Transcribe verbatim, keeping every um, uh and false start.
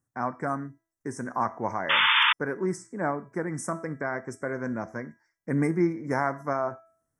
outcome is an acqui-hire. But at least, you know, getting something back is better than nothing. And maybe you have uh,